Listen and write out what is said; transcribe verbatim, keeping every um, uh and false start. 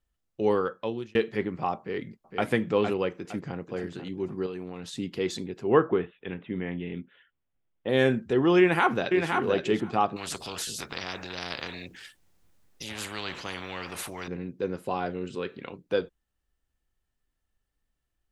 or a legit pick and pop big. I think those are like the two kind of players that you would really want to see Kaysen get to work with in a two-man game. And they really didn't have that. They didn't have like Jacob Toppin was the closest that they had to that, and he was really playing more of the four than than the five. It was like, you know, that